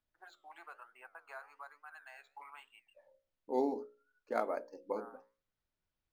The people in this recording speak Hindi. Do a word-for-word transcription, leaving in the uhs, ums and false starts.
फिर स्कूल ही बदल दिया था, ग्यारहवीं बारहवीं मैंने नए स्कूल में ही की थी। ओह, क्या बात है, बहुत हाँ।